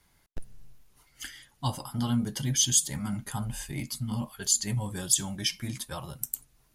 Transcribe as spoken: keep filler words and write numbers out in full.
Auf anderen Betriebssystemen kann Fate nur als Demo-Version gespielt werden.